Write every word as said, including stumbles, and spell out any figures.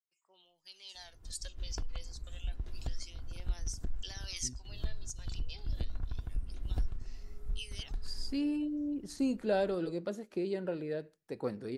cómo generar pues tal vez ingresos para la jubilación y demás, ¿la ves como en la misma línea, en la misma idea? Sí, sí, claro. Lo que pasa es que ella en realidad, te cuento, ella